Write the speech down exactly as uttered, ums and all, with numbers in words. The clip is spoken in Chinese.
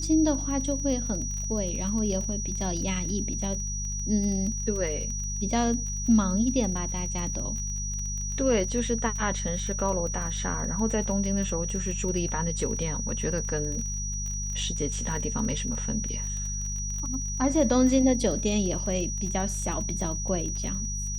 新的话就会很贵，然后也会比较压抑，比较嗯，对，比较忙一点吧，大家都。对，就是大城市高楼大厦，然后在东京的时候就是住的一般的酒店，我觉得跟世界其他地方没什么分别。而且东京的酒店也会比较小，比较贵这样子。